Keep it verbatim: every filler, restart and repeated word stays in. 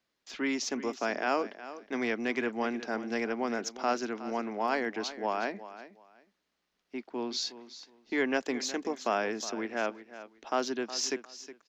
three simplify out, then we have negative one times negative one, that's positive one y, or just y, equals, here nothing simplifies, so we'd have positive six